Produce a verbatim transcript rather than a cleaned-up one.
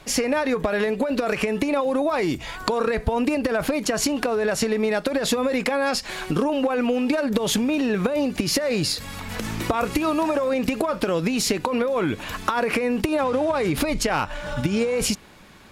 Escenario para el encuentro Argentina-Uruguay, correspondiente a la fecha cinco de las eliminatorias sudamericanas rumbo al Mundial dos mil veintiséis. Partido número veinticuatro, dice Conmebol, Argentina-Uruguay, fecha dieciséis.